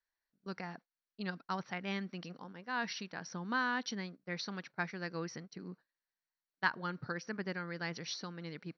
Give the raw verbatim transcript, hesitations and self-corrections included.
look at, you know, outside in thinking, "Oh my gosh, she does so much," and then there's so much pressure that goes into that one person, but they don't realize there's so many other people